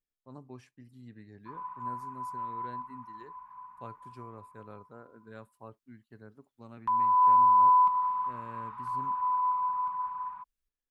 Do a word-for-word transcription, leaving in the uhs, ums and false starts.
Bana boş bilgi gibi geliyor. En azından sen öğrendiğin dili farklı coğrafyalarda veya farklı ülkelerde kullanabilme imkanın var. Ee, bizim